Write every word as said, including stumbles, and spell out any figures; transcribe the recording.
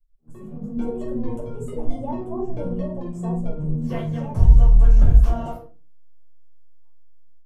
Девочка мне подписана, и я тоже на нее подписался.